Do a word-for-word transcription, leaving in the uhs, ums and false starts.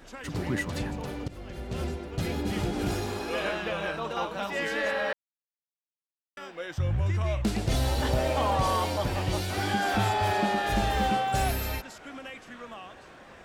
这不会收钱的。人人都看不见，没什么看。